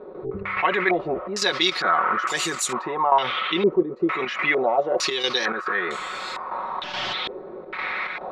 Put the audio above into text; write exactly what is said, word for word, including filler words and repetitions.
Heute bin ich in Isabeka und spreche zum Thema Innenpolitik und Spionageaffäre der N S A.